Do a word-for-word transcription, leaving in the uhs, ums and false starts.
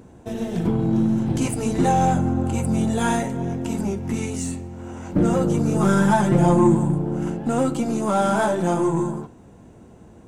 Give me love, give me light, give me peace. No give me wahala, no give me wahala.